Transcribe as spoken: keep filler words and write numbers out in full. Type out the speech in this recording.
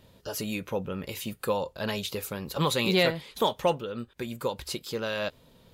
that's a you problem if you've got an age difference. I'm not saying it's, yeah. it's not a problem, but you've got a particular